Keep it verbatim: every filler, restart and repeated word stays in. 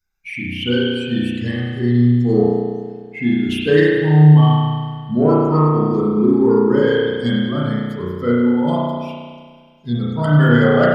She said she's campaigning for. She's a stay-at-home mom, more purple than blue or red, and running for federal office. In the primary election,